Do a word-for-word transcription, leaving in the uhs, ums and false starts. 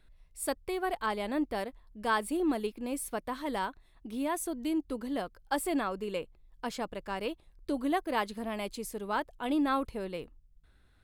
सत्तेवर आल्यानंतर गाझी मलिकने स्वतःला घियासुद्दीन तुघलक असे नाव दिले, अशा प्रकारे तुघलक राजघराण्याची सुरुवात आणि नाव ठेवले.